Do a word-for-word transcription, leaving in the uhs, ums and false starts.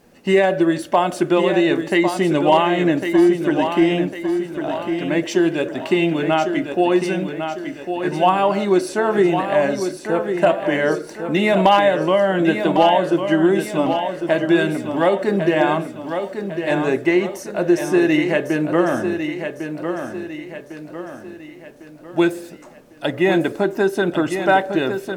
He had the responsibility had the of tasting the wine and food for the king, uh, to make sure that the king would not be poisoned. And while he was serving as cupbearer, Nehemiah learned that the walls of Jerusalem had been broken down and the gates of the city had been burned. With, again, to put this in perspective,